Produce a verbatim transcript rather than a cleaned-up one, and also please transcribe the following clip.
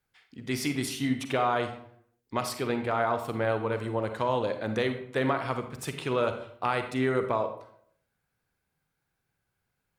They see this huge guy, masculine guy, alpha male, whatever you want to call it, and they, they might have a particular idea about